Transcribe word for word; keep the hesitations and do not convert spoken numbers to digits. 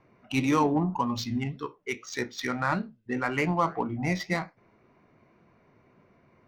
adquirió un conocimiento excepcional de la lengua polinesia